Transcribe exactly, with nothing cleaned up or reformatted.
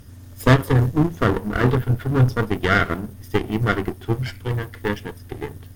Seit seinem Unfall im Alter von fünfundzwanzig Jahren ist der ehemalige Turmspringer querschnittsgelähmt.